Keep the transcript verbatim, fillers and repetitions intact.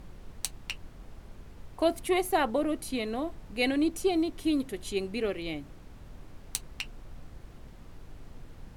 Koth chwe saa aboro otieno, geno nitie ni kiny to chieng' biro rieny.